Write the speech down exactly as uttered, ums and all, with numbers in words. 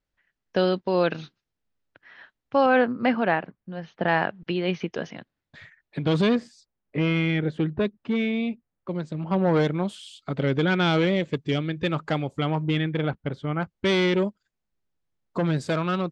Todo por, por mejorar nuestra vida y situación. Entonces, eh, resulta que comenzamos a movernos a través de la nave, efectivamente nos camuflamos bien entre las personas, pero comenzaron a